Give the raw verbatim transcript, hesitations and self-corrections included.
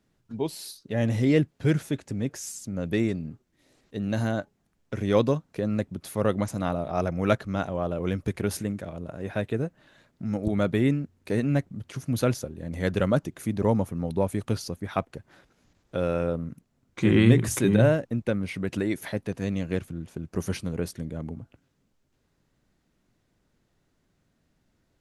بص يعني هي البيرفكت ميكس ما بين انها رياضة كأنك بتتفرج مثلا على على ملاكمة او على اولمبيك ريسلينج او على اي حاجة كده، م- وما بين كأنك بتشوف مسلسل. يعني هي دراماتيك، في دراما في الموضوع، في قصة، في حبكة. أم، اوكي الميكس اوكي. ده انت مش بتلاقيه في حتة تانية غير في ال في البروفيشنال ريسلينج عموما.